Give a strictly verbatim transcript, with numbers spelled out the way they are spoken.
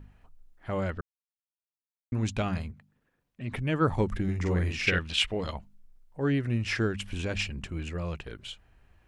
However, he was dying, and could never hope to enjoy his share of the spoil, or even ensure its possession to his relatives.